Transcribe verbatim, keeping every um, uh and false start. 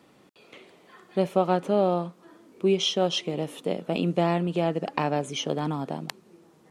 رفاقتا بوی شاش گرفته و این برمیگرده به عوضی شدن آدما.